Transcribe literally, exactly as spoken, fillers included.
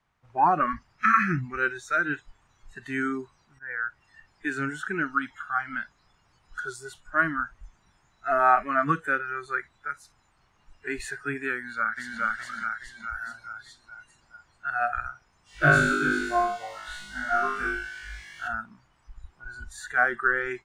bottom, what I decided to do there is I'm just going to reprime it, because this primer, uh, when I looked at it, I was like, that's basically the exact, exact, exact, exact, exact, exact, uh, this is, uh, um, what is it, sky gray,